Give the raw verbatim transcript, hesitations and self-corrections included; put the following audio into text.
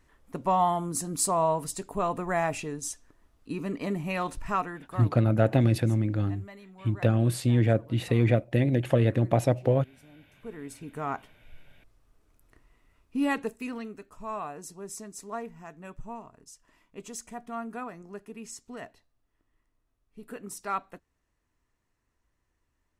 the balms and salves to quell the rashes, even inhaled powdered No garlic Canadá também, se eu não me and engano. many more Então, sim, eu já, isso aí eu já tenho, né? Eu te falei, já tenho um passaporte. and quitters he got. He had the feeling the cause was since life had no pause. It just kept on going, lickety-split. He couldn't stop the